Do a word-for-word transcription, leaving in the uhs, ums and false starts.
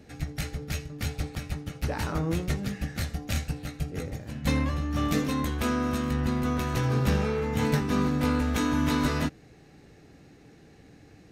Down. Yeah.